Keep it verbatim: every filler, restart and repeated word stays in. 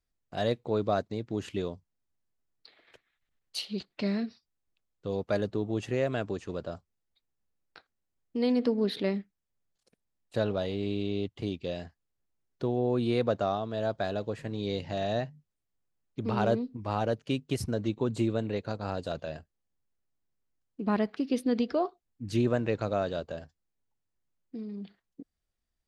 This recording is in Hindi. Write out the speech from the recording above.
अरे कोई बात नहीं, पूछ लियो। ठीक है। तो पहले तू पूछ रही है, मैं पूछूं, बता। नहीं नहीं, तू पूछ ले। चल भाई ठीक है। तो ये बता, मेरा पहला क्वेश्चन ये है कि भारत हम्म। भारत की किस नदी को जीवन रेखा कहा जाता है? भारत की किस नदी को? जीवन रेखा कहा जाता है। हम्म।